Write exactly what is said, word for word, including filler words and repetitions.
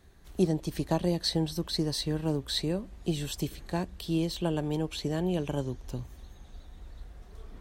Identificar reaccions d'oxidació i reducció i justificar qui és l'element oxidant i el reductor.